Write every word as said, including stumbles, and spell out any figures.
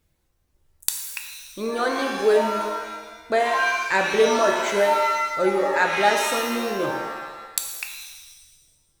Nyonyi bueno kpe ablé motsue oyo abla sɔ́ minyo.